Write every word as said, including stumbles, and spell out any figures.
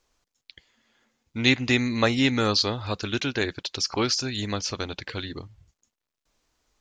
Neben dem Maillet Mörser hatte Little David das größte jemals verwendete Kaliber.